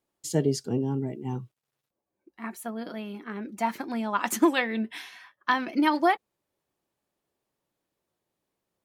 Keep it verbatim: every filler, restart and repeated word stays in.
studies going on right now. Absolutely. Um, definitely a lot to learn. Um, now, what